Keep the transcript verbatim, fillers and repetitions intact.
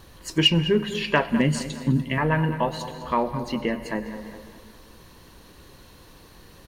Zwischen Höchstadt West und Erlangen Ost brauchen Sie derzeit